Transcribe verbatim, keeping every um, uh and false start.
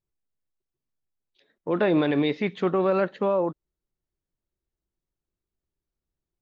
ওটাই মানে মেসির ছোটবেলার ছোঁয়া।